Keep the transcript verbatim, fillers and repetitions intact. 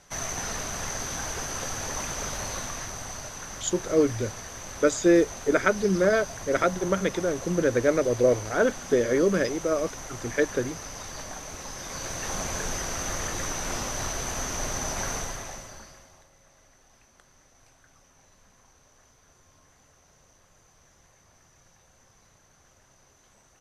صوت اوت ده. بس الى حد ما الى حد ما احنا كده هنكون بنتجنب اضرارها. عارف عيوبها ايه بقى اكتر في الحته دي؟